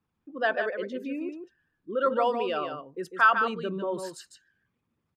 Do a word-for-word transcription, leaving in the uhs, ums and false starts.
people that I've ever interviewed, Little Romeo is probably the most